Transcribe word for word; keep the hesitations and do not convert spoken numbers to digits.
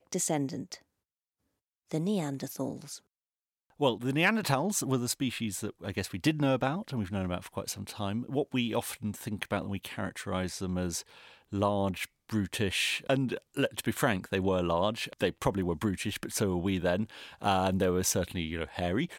descendant. The Neanderthals. Well, the Neanderthals were the species that I guess we did know about, and we've known about for quite some time. What we often think about them, we characterise them as large, brutish, and to be frank, they were large. They probably were brutish, but so were we then. Uh, and they were certainly, you know, hairy.